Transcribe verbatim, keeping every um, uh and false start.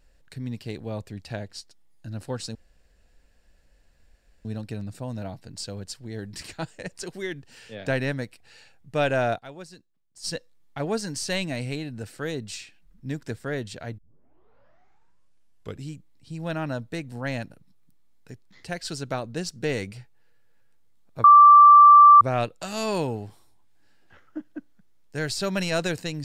communicate well through text, and unfortunately we don't get on the phone that often, so it's weird. It's a weird yeah. dynamic. But uh, I wasn't I wasn't saying I hated the fridge, nuke the fridge. I but he he went on a big rant. The text was about this big, about oh, there are so many other things